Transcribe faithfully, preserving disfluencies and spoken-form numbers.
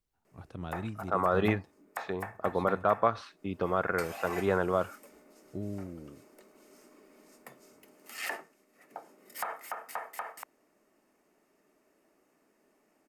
Hasta Madrid Hasta Madrid, sí, a comer sí. tapas y tomar sangría en el bar. Uh.